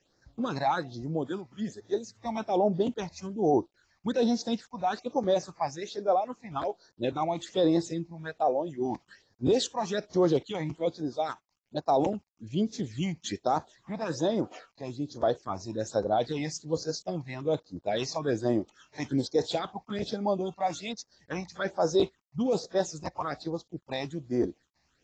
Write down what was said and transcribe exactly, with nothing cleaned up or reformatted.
uma grade de modelo Breeze, aqueles que tem um metalon bem pertinho do outro. Muita gente tem dificuldade que começa a fazer, chega lá no final, né, dá uma diferença entre um metalon e outro. Nesse projeto de hoje aqui, ó, a gente vai utilizar metalon vinte vinte, tá? E o desenho que a gente vai fazer dessa grade é esse que vocês estão vendo aqui, tá? Esse é o desenho feito no SketchUp, o cliente ele mandou pra gente, a gente vai fazer duas peças decorativas pro prédio dele.